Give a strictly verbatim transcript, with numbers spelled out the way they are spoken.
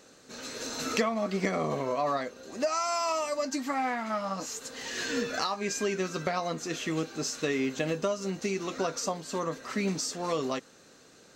Go, monkey, go! Alright. No! I went too fast! Obviously, there's a balance issue with this stage, and it does indeed look like some sort of cream swirl like